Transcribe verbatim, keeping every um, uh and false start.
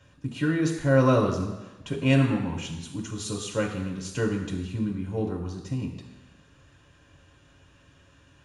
The curious parallelism to animal motions, which was so striking and disturbing to the human beholder, was attained.